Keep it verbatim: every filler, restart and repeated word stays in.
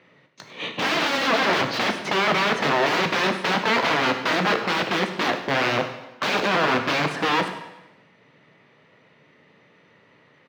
Here you are, just tuned in to Lady Bang Circle on your favorite podcast platform. I am your best host,